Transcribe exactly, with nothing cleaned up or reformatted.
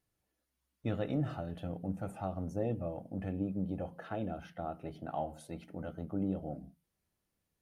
Ihre Inhalte und Verfahren selber unterliegen jedoch keiner staatlichen Aufsicht oder Regulierung.